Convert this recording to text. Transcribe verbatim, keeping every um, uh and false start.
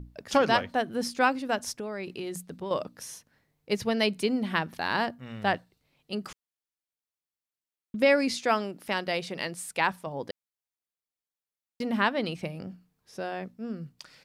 Totally. That, that the structure of that story is the books. It's when they didn't have that, mm. that inc- very strong foundation and scaffolding. Didn't have anything. So, mm.